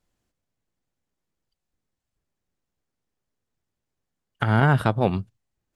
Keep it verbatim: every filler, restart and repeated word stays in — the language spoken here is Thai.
อ่าครับผม